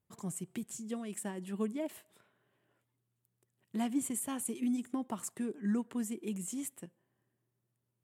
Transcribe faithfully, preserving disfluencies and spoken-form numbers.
quand c'est pétillant et que ça a du relief. La vie, c'est ça, c'est uniquement parce que l'opposé existe